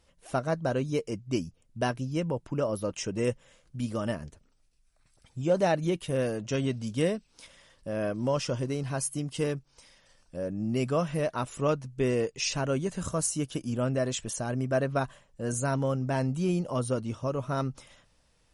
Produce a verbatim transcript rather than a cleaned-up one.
فقط برای عده‌ای، بقیه با پول آزاد شده بیگانه اند. یا در یک جای دیگه ما شاهد این هستیم که نگاه افراد به شرایط خاصیه که ایران درش به سر میبره و زمانبندی این آزادی ها رو هم